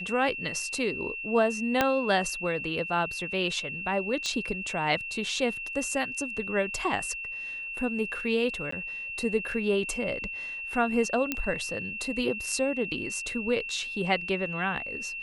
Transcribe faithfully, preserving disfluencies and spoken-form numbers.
Adroitness, too, was no less worthy of observation, by which he contrived to shift the sense of the grotesque from the creator to the created, from his own person to the absurdities to which he had given rise.